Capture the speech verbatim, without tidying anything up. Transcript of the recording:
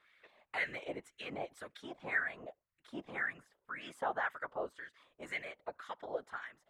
and, and it's in it. So Keith Haring, Keith Haring's free South Africa posters is in it a couple of times.